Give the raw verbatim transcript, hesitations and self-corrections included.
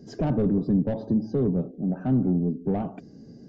The scabbard was embossed in silver and the handle was black.